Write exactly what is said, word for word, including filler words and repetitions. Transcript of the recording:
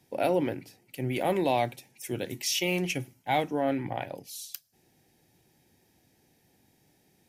The element can be unlocked through the exchange of Outrun miles.